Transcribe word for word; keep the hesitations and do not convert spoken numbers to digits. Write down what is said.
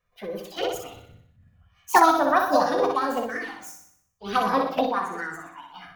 proved chemistry. So after roughly one hundred thousand miles, and it has one hundred twenty thousand miles on it right now,